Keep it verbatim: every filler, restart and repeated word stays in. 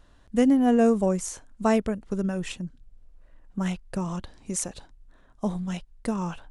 Then in a low voice, vibrant with emotion, "My God," he said. "Oh, my God,